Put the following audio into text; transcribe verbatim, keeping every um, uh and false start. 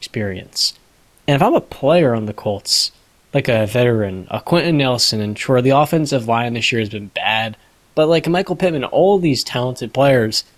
experience. And if I'm a player on the Colts, like a veteran, a Quentin Nelson, and sure, the offensive line this year has been bad, but like Michael Pittman, all these talented players,